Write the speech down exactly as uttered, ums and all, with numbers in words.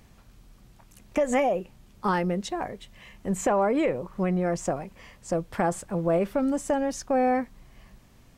Because, hey, I'm in charge, and so are you when you're sewing. So press away from the center square,